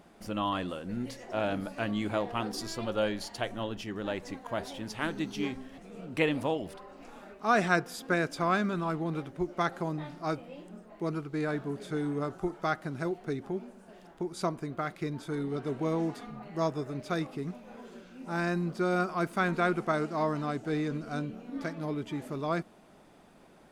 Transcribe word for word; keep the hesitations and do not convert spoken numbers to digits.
an island, um, and you help answer some of those technology-related questions. How did you get involved? I had spare time, and I wanted to put back on. I wanted to be able to uh, put back and help people, put something back into uh, the world rather than taking. And uh, I found out about R N I B and, and Technology for Life.